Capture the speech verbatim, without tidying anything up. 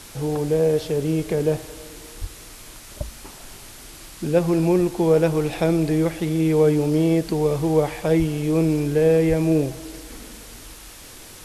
لا شريك له له الملك وله الحمد يحيي ويميت وهو حي لا يموت